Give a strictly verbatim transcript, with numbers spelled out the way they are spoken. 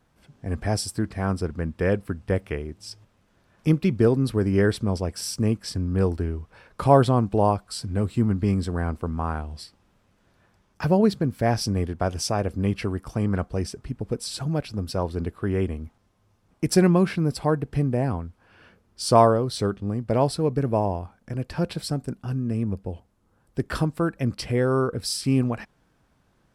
and it passes through towns that have been dead for decades. Empty buildings where the air smells like snakes and mildew, cars on blocks, and no human beings around for miles. I've always been fascinated by the sight of nature reclaiming a place that people put so much of themselves into creating. It's an emotion that's hard to pin down. Sorrow, certainly, but also a bit of awe, and a touch of something unnameable. The comfort and terror of seeing what